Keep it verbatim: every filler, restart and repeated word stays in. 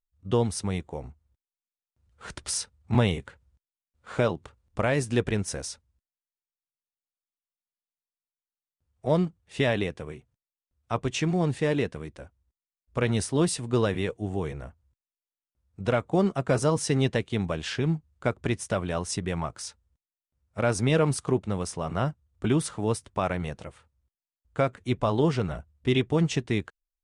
Дом с маяком. Хтпс, маяк. Help, прайс для принцесс. Он фиолетовый. А почему он фиолетовый-то? Пронеслось в голове у воина. Дракон оказался не таким большим, как представлял себе Макс. Размером с крупного слона, плюс хвост пара метров. Как и положено, перепончатые